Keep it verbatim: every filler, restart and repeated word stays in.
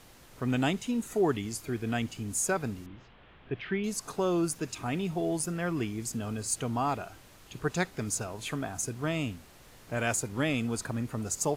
From the nineteen forties through the nineteen seventies, the trees closed the tiny holes in their leaves known as stomata to protect themselves from acid rain. That acid rain was coming from the sulfur